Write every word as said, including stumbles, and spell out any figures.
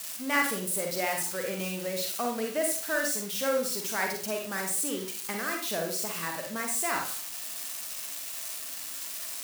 Nothing, said Jasper in English, only this person chose to try to take my seat, and I chose to have it myself.